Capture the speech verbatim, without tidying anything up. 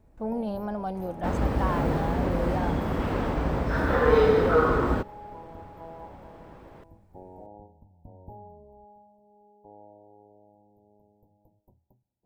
พรุ่งนี้มันวันหยุดราชการนะรู้ยัง